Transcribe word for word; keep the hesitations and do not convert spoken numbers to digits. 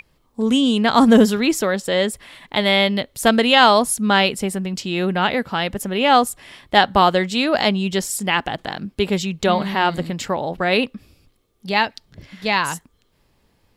lean on those resources, and then somebody else might say something to you, not your client, but somebody else that bothered you, and you just snap at them because you don't mm. have the control, right? Yep. Yeah.